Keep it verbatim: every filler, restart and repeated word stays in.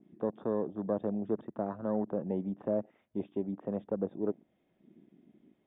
to, co zubaře může přitáhnout nejvíce, ještě více než ta bezúrodná